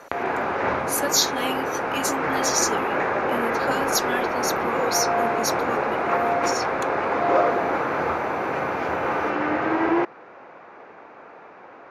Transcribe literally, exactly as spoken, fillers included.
Such length isn't necessary, and it hurts Martin's prose and his plot mechanics.